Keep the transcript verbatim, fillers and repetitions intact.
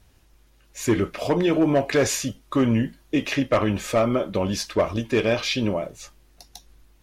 C'est le premier roman classique connu écrit par une femme dans l'histoire littéraire chinoise.